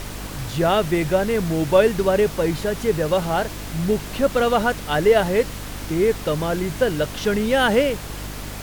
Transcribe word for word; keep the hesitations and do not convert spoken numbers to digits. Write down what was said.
ज्या वेगाने मोबाईलद्वारे पैशाचे व्यवहार मुख्य प्रवाहात आले आहेत ते कमालीचं लक्षणीय आहे.